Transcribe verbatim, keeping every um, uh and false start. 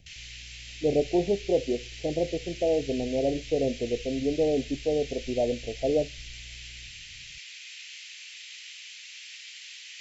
Los recursos propios son representados de manera diferente dependiendo del tipo de propiedad empresarial.